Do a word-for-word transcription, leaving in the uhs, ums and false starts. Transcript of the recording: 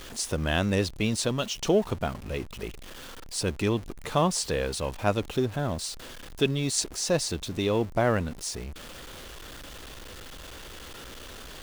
It's the man there's been so much talk about lately, Sir Gilbert Carstairs of Hathercleugh House, the new successor to the old baronetcy.